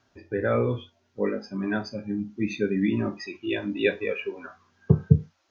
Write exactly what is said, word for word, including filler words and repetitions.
Desesperados por las amenazas de un juicio divino, exigían días de ayuno.